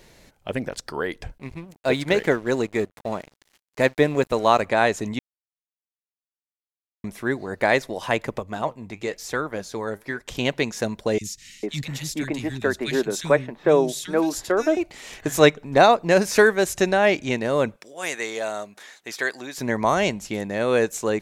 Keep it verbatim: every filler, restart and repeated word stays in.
I think that's great. Mm-hmm. That's uh, you great. Make a really good point. I've been with a lot of guys, and you come through where guys will hike up a mountain to get service, or if you're camping someplace, you can just start, you can to, just hear start to hear those questions. So, so no service? No service? It's like, no, no service tonight, you know, and boy, they um they start losing their minds, you know. It's like,